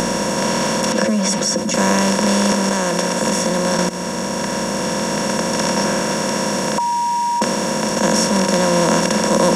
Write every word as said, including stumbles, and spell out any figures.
Crisps drive me mad at the cinema. That's something I will have to put up